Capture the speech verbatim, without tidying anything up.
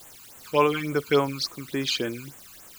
Following the film's completion,